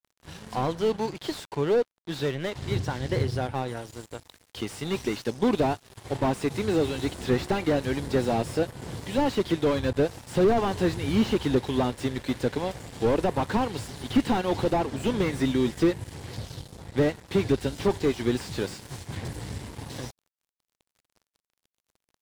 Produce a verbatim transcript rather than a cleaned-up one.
Aldığı bu iki skoru üzerine bir tane de ejderha yazdırdı. Kesinlikle işte burada o bahsettiğimiz az önceki Thresh'ten gelen ölüm cezası güzel şekilde oynadı. Sayı avantajını iyi şekilde kullandı Team Liquid takımı. Bu arada bakar mısın? İki tane o kadar uzun menzilli ulti ve Piglet'ın çok tecrübeli sıçrası.